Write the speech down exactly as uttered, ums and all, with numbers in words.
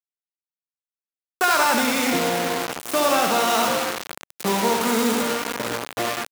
さらに空は遠く